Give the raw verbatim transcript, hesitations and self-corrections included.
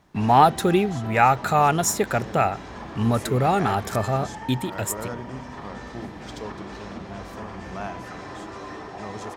माथुरिव्याखानस्य कर्ता मथुरानाथः इति अस्ति।